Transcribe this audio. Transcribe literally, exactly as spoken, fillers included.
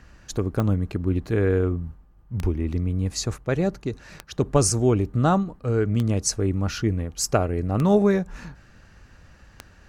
что в экономике будет э, более или менее все в порядке, что позволит нам э, менять свои машины старые на новые,